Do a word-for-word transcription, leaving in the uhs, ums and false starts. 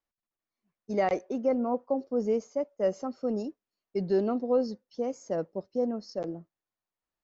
Il a également composé sept symphonies et de nombreuses pièces pour piano seul.